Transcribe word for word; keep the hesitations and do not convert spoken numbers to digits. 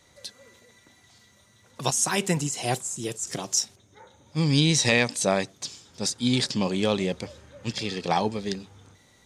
Was sagt denn dein Herz jetzt gerade? Mein Herz sagt, dass ich die Maria liebe und ihren Glauben will.